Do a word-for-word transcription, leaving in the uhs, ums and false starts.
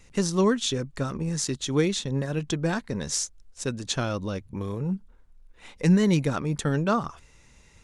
"His lordship got me a situation at a tobacconist's," said the childlike moon, "and then he got me turned off."